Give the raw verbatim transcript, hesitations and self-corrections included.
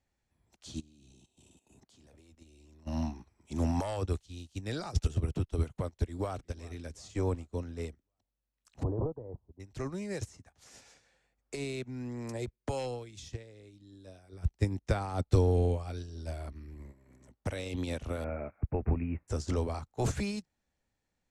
chi, chi la vede in un, in un modo, chi, chi nell'altro, soprattutto per quanto riguarda le relazioni con le, con le proteste dentro l'università. E, e poi c'è il, l'attentato al um, premier populista slovacco Fico,